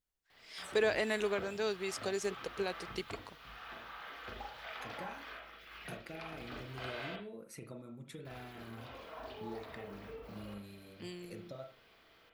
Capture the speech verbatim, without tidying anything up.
Pero en el lugar donde vos vivís, ¿cuál es el t- plato típico? Acá, acá en donde yo vivo se come mucho la, la carne. Eh, en Mm, toda-